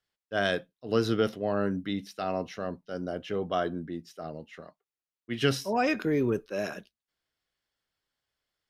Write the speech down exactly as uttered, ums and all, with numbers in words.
that Elizabeth Warren beats Donald Trump than that Joe Biden beats Donald Trump. We just Oh, I agree with that.